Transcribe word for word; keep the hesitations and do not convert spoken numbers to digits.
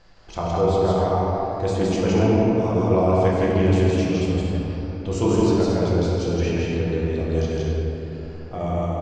přátelská ke svým členům a byla efektivní ve svých činnostech. To jsou věci, které jsme se především zaměřili.